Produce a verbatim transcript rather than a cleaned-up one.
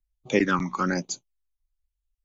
پیدا میکند.